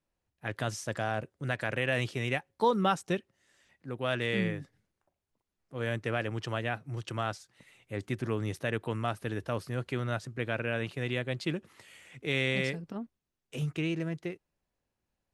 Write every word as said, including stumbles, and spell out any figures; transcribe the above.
alcances a sacar una carrera de ingeniería con máster, lo cual es, mm. obviamente vale mucho más, ya, mucho más el título universitario con máster de Estados Unidos que una simple carrera de ingeniería acá en Chile. Eh, Exacto. E increíblemente